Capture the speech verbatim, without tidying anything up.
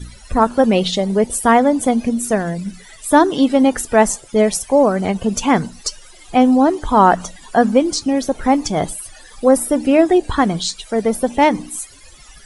proclamation with silence and concern. Some even expressed their scorn and contempt, and one pot, a vintner's apprentice, was severely punished for this offence.